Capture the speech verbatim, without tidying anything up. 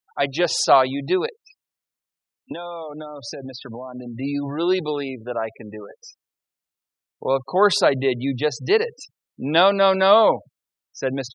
I just saw you do it. No, no, said Mister Blondin. Do you really believe that I can do it? Well, of course I did. You just did it. No, no, no, said Mister